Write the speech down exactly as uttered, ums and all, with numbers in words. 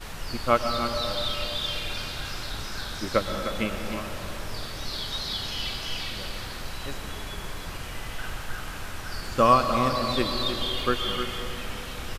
We talked about we've got the pain. Saw and did first.